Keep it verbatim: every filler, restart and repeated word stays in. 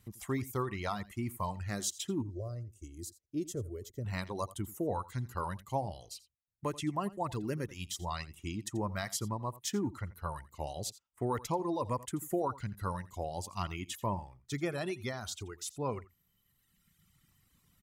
three thirty I P phone has two line keys, each of which can handle up to four concurrent calls. But you might want to limit each line key to a maximum of two concurrent calls for a total of up to four concurrent calls on each phone. To get any gas to explode,